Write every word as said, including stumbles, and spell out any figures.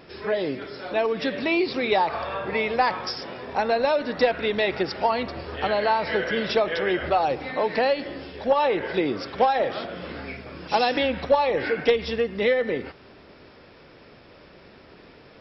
Afraid. Now, would you please react, relax, and allow the Deputy make his point, and I'll ask the Taoiseach to reply. OK? Quiet, please. Quiet. And I mean quiet, in case you didn't hear me.